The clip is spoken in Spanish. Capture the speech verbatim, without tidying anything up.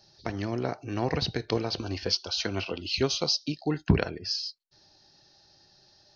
española no respetó las manifestaciones religiosas y culturales.